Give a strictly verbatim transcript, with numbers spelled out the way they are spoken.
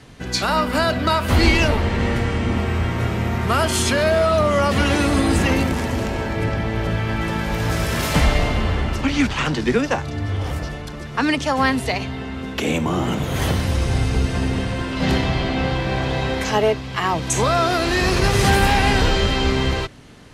I've had my fill, my share of losing. What do you plan to do with that? I'm gonna kill Wednesday. Game on. Cut it out. What is